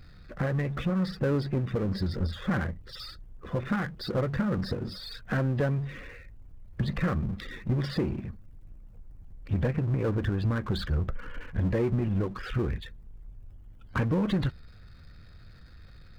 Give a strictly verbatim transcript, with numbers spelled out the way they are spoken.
I may class those inferences as facts, for facts are occurrences, and, um, come, you will see. He beckoned me over to his microscope and bade me look through it. I brought into